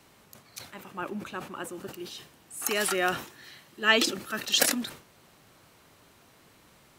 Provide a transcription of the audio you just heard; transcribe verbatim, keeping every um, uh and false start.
einfach mal umklappen. Also wirklich sehr, sehr leicht und praktisch zum